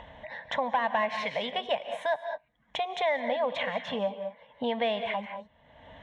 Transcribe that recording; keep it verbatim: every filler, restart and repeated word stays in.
冲爸爸使了一个眼色，真正没有察觉，因为他